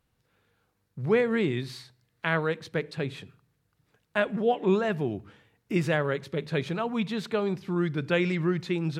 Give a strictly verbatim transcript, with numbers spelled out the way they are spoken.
Where is our expectation? At what level is our expectation? Are we just going through the daily routines